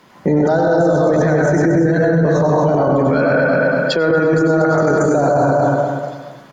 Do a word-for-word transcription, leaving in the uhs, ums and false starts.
اینقدر از آن می‌ترسی که ذهنت به خواب فرا می‌برد. چرا دیروز نرفتی استراحت؟